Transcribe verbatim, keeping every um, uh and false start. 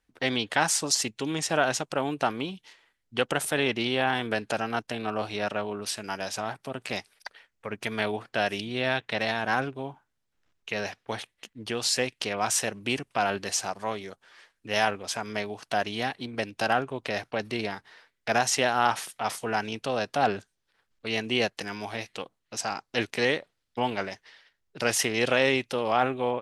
En mi caso, si tú me hicieras esa pregunta a mí, yo preferiría inventar una tecnología revolucionaria. ¿Sabes por qué? Porque me gustaría crear algo que después yo sé que va a servir para el desarrollo de algo. O sea, me gustaría inventar algo que después diga, gracias a, f- a fulanito de tal, hoy en día tenemos esto. O sea, el que, póngale, recibir rédito o algo